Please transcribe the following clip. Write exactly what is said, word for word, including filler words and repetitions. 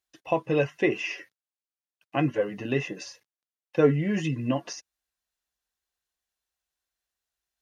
popular fish and very delicious, though usually not